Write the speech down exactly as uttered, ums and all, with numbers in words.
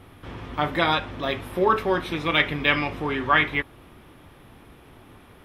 I've got like four torches that I can demo for you right here.